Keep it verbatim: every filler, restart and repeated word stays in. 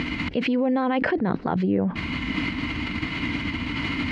If you were not, I could not love you.